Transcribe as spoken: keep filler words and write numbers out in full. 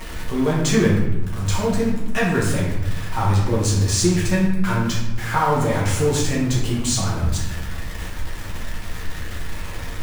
We went to him and told him everything, how his brothers had deceived him and how they had forced him to keep silent.